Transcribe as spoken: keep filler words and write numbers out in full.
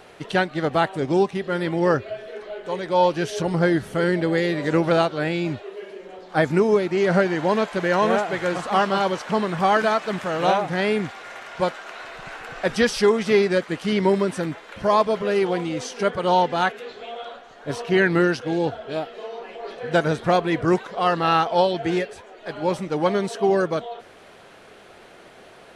you can't give it back to the goalkeeper anymore. Donegal just somehow found a way to get over that line. I've no idea how they won it, to be honest, yeah. because Armagh was coming hard at them for a long yeah. time. But it just shows you that the key moments, and probably when you strip it all back, is Kieran Moore's goal yeah. that has probably broke Armagh, albeit it wasn't the winning score, but